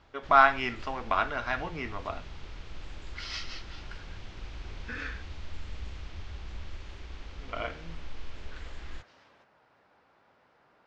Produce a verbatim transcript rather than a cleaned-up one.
ba nghìn xong rồi bán ở hai mươi mốt nghìn mà bạn. Đấy.